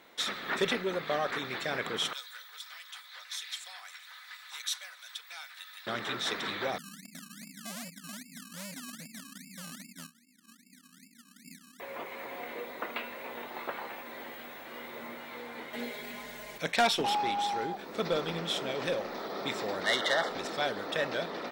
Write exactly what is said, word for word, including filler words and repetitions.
Fitted with a Barclay mechanical stoker was nine two one six five. The experiment abandoned in nineteen sixty-one. A Castle speeds through for Birmingham Snow Hill, before an eight F with fire tender